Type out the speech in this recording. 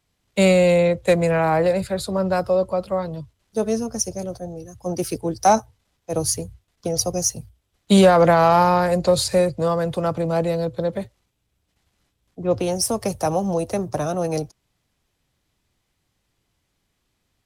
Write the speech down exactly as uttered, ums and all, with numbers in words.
Eh, ¿Terminará Jennifer su mandato de cuatro años? Yo pienso que sí que lo termina, con dificultad, pero sí, pienso que sí. ¿Y habrá entonces nuevamente una primaria en el P N P? Yo pienso que estamos muy temprano en el